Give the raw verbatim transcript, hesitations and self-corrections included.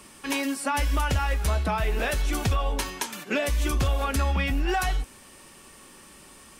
Inside my life, but I let you go, let you go, I know in life.